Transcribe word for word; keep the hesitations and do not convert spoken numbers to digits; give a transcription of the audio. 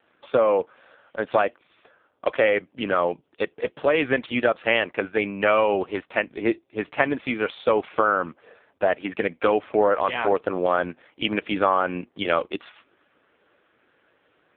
So it's like, okay, you know, it, it plays into U W's hand because they know his, ten, his his tendencies are so firm that he's going to go for it on yeah. fourth and one, even if he's on, you know, it's